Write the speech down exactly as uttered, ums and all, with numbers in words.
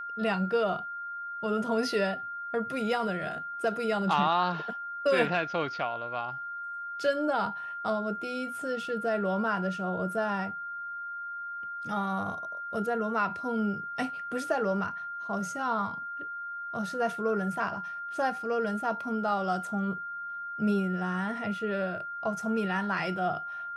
两个我的同学，而不一样的人，在不一样的城市。啊，这也对，太凑巧了吧！真的，呃，我第一次是在罗马的时候，我在，呃，我在罗马碰，哎，不是在罗马，好像，哦，是在佛罗伦萨了，是在佛罗伦萨碰到了从米兰还是哦，从米兰来的。